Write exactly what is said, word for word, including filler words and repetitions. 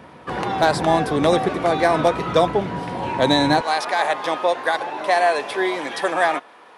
Pass them on to another fifty-five gallon bucket, dump them, and then that last guy had to jump up, grab the cat out of the tree, and then turn around and